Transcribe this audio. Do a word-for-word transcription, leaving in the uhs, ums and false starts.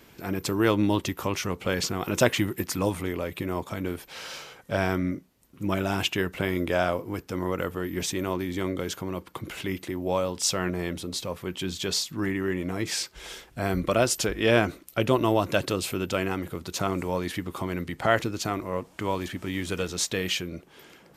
And it's a real multicultural place now. And it's actually, it's lovely, like, you know, kind of... Um, my last year playing G A with them or whatever, you're seeing all these young guys coming up completely wild surnames and stuff, which is just really, really nice. Um, but as to, yeah, I don't know what that does for the dynamic of the town. Do all these people come in and be part of the town, or do all these people use it as a station